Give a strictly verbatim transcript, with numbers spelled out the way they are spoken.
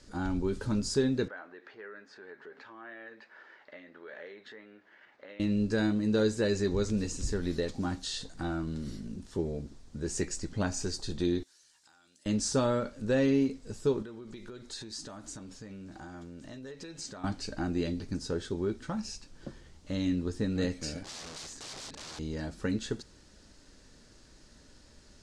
Um, we're concerned about their parents who had retired and were aging. And um, in those days, there wasn't necessarily that much um, for the sixty-plussers to do. Um, and so they thought it would be good to start something. Um, and they did start uh, the Anglican Social Work Trust. And within that, okay. the uh, friendships.